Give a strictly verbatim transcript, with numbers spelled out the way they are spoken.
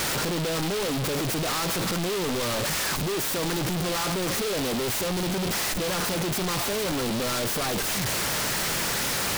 could have done more. You take it to the entrepreneur world. There's so many people out there killing it. There's so many people. Then I take it to my family, bro. It's like,